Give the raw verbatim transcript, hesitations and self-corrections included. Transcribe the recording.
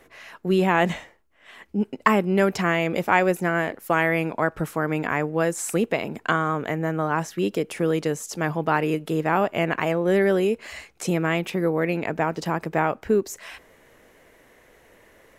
We had, I had no time. If I was not flyering or performing, I was sleeping. Um, and then the last week, it truly just, my whole body gave out. And I literally, T M I, trigger warning, about to talk about poops.